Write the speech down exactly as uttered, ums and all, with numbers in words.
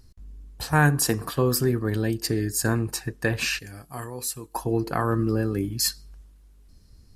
Plants in closely related Xanthidacea are also called arum lilies.